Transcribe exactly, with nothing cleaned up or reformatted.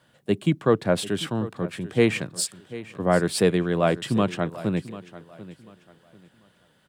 They keep protesters from approaching patients. Providers say they rely too much on clinic